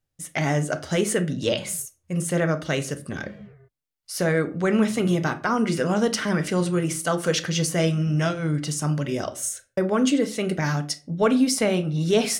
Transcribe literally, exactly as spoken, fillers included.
as a place of yes instead of a place of no. So when we're thinking about boundaries, a lot of the time it feels really selfish because you're saying no to somebody else. I want you to think about, what are you saying yes